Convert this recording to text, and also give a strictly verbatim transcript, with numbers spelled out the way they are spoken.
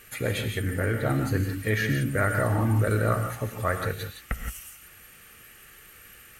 flächigen Wäldern sind Eschen-Bergahornwälder verbreitet.